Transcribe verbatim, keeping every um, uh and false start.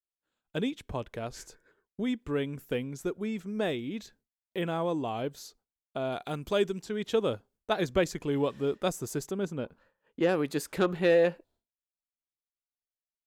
And each podcast, we bring things that we've made in our lives uh, and play them to each other. That is basically what the that's the system, isn't it? Yeah, we just come here